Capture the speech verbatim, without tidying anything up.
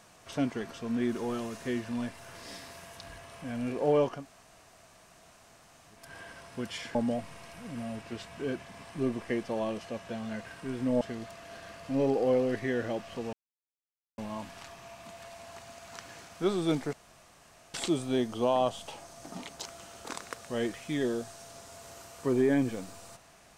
Eccentrics will need oil occasionally, and the oil can, which normal, you know, just it lubricates a lot of stuff down there. There's no too. A little oiler here helps a little. Well, this is interesting. This is the exhaust right here for the engine.